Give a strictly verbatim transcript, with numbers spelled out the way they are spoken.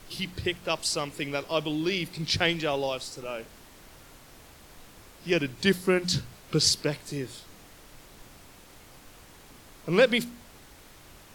he picked up something that I believe can change our lives today. He had a different perspective. And let me